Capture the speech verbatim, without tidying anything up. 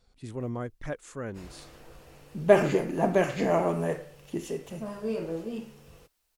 She's one of my pet friends. Berger, la bergeronnette qui c'était. Ah oui, bah oui.